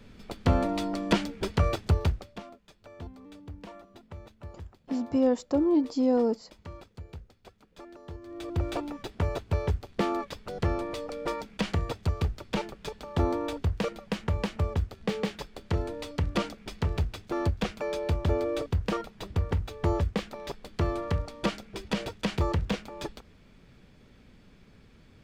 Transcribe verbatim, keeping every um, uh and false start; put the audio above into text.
Сбер, что мне делать?